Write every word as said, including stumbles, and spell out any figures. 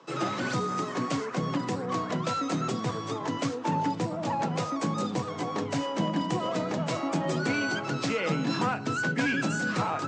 D J Hot Beats Hot.